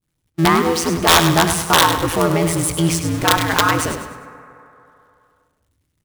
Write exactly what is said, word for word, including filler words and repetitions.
Matters had gotten thus far before Missus Easton got her eyes open.